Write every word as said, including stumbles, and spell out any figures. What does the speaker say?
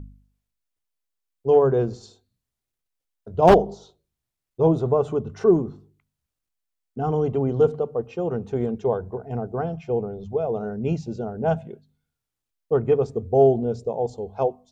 Lord, as adults, those of us with the truth, not only do we lift up our children to you and to our and our grandchildren as well, and our nieces and our nephews, Lord, give us the boldness to also help